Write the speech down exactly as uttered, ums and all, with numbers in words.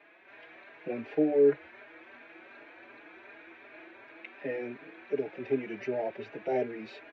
one four, and it'll continue to drop as the batteries